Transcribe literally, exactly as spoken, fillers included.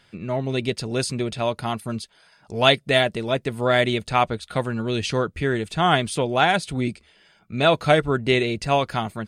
normally get to listen to a teleconference like that. They like the variety of topics covered in a really short period of time. So last week, Mel Kiper did a teleconference